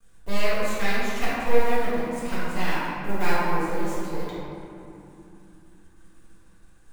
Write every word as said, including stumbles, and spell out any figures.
There, a strange chapter of evidence comes out, the rabble is elicited.